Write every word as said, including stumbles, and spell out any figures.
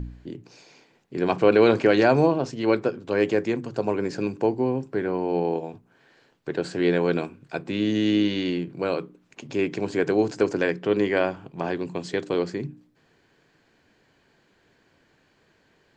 Y, y lo más probable, bueno, es que vayamos, así que igual to- todavía queda tiempo, estamos organizando un poco, pero, pero se viene bueno. A ti, bueno, ¿qué, qué- qué música te gusta? ¿Te gusta la electrónica? ¿Vas a algún concierto o algo así?